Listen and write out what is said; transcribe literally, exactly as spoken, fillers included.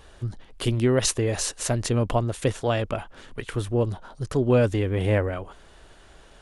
King Eurystheus sent him upon the fifth labour, which was one little worthier a hero.